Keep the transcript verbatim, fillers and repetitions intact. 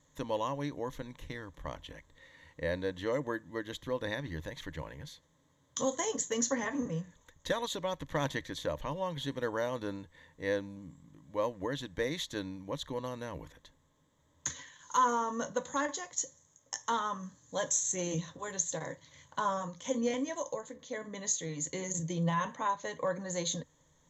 The Malawi Orphan Care Project. And uh, Joy, we're, we're just thrilled to have you here. Thanks for joining us. Well, thanks. Thanks for having me. Tell us about the project itself. How long has it been around, and, and well, where's it based, and what's going on now with it? Um, the project, um, let's see, where to start. Um, Kanyenyevu Orphan Care Ministries is the nonprofit organization